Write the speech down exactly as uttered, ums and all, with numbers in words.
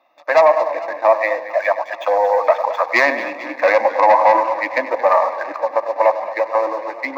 Esperaba porque pensaba que habíamos hecho las cosas bien y, y que habíamos trabajado lo suficiente para seguir contando con la confianza de los vecinos.